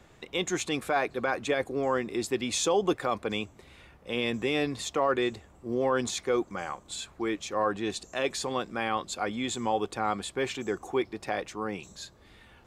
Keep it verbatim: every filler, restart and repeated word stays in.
The interesting fact about Jack Warren is that he sold the company and then started Warren scope mounts, which are just excellent mounts. I use them all the time, especially their quick detach rings.